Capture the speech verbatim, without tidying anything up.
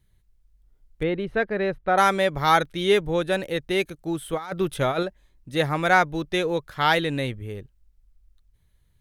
पेरिसक रेस्तरांमे भारतीय भोजन एतेक कुस्वादु छल जे हमरा बुते ओ खाएल नहि भेल।